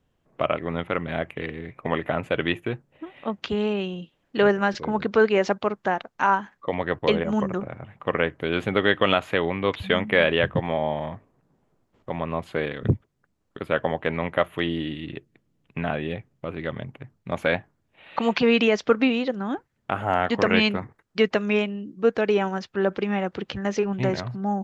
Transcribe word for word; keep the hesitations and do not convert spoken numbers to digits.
para alguna enfermedad que, como el cáncer, ¿viste? Ok, lo ves más como que Entonces, podrías aportar a como que el podría mundo. aportar. Correcto. Yo siento que con la segunda opción Mm. quedaría como, como no sé, o sea, como que nunca fui nadie, básicamente. No sé. Como que vivirías por vivir, ¿no? Ajá, Yo también, correcto. yo también votaría más por la primera, porque en la Sí, segunda es ¿no? como